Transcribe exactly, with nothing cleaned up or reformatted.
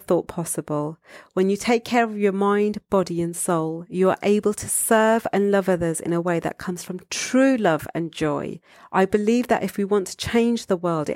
thought possible. When you take care of your mind, body and soul, you are able to serve and love others in a way that comes from true love and joy. I believe that if we want to change the world, it